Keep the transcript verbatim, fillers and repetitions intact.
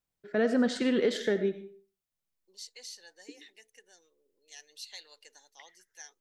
فلازم اشيل القشرة دي. مش قشرة، ده هي حاجات كده يعني مش حلوة كده، هتقعدي